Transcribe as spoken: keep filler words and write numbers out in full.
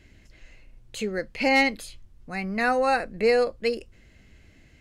to repent when Noah built the